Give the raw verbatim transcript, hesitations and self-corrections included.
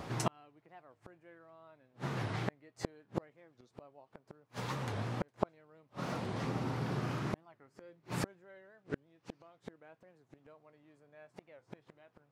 Uh, we could have our refrigerator on and, and get to it right here just by walking through. There's plenty of room. And like I said, refrigerator, you can get your bunks or your bathrooms. If you don't want to use a nasty, you got a station bathroom